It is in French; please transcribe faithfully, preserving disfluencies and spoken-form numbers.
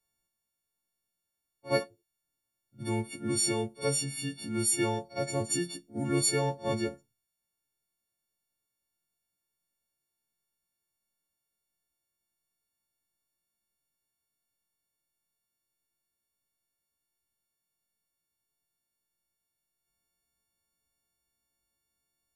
Donc l'océan Pacifique, l'océan Atlantique ou l'océan Indien.